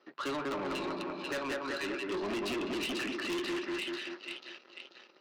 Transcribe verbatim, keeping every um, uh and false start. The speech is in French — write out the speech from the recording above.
Présentement, permettrait de remédier aux difficultés